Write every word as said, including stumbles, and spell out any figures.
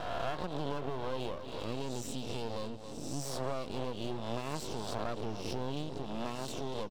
Welcome to Yoga Warrior. My name is C K Lin. This is where I interview masters about their journey to master their